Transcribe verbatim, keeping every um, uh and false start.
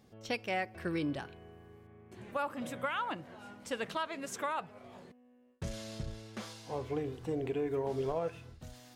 Check out Corinda. Welcome to Growan, to the club in the scrub. I've lived in Gadooga all my life.